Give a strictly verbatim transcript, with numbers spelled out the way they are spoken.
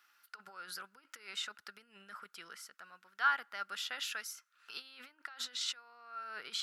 тобою зробити, щоб тобі не хотілося там або вдарити, або ще щось. І він каже, що